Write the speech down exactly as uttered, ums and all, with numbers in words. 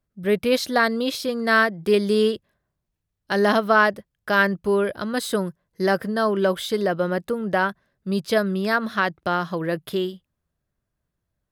British ꯂꯥꯟꯃꯤꯁꯤꯡꯅ ꯗꯤꯜꯂꯤ, ꯑꯦꯂꯥꯍꯕꯥꯗ, ꯀꯥꯟꯄꯨꯔ ꯑꯃꯁꯨꯡ ꯂꯈꯅꯧ ꯂꯧꯁꯤꯜꯂꯕ ꯃꯇꯨꯡꯗ ꯃꯤꯆꯝ ꯃꯤꯌꯥꯝ ꯍꯥꯠꯄ ꯍꯧꯔꯛꯈꯤ꯫